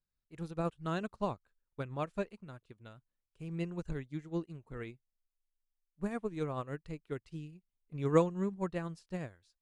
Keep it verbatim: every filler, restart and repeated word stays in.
It was about nine o'clock when Marfa Ignatyevna came in with her usual inquiry. "Where will your honor take your tea, in your own room or downstairs?"